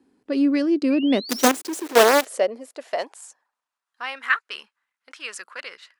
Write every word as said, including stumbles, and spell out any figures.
But you really do admit the Justice of Wales said in his defense? I am happy, and he is acquitted.